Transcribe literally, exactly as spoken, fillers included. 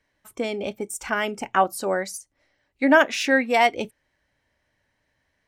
Often, if it's time to outsource, you're not sure yet if